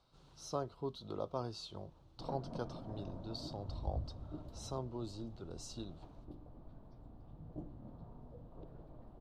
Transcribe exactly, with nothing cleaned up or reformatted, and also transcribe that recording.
cinq route de l'Apparition, trente-quatre mille deux cent trente Saint-Bauzille-de-la-Sylve